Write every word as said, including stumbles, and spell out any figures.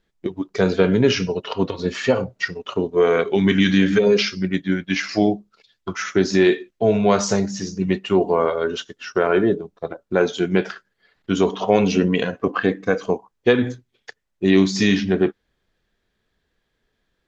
Et au bout de quinze vingt minutes, je me retrouve dans une ferme. Je me retrouve euh, au milieu des vaches, au milieu de- des chevaux. Donc, je faisais au moins cinq six demi-tours euh, jusqu'à ce que je sois arrivé. Donc, à la place de mettre deux heures trente, j'ai mis à peu près quatre heures quelques. Et aussi, je n'avais